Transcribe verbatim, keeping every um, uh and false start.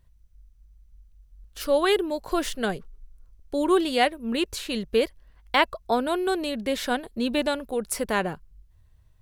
ছৌয়ের মুখোশ নয়, পুরুলিয়ার মৃৎশিল্পের এক অনন্য নিদর্শন নিবেদন করছে তারা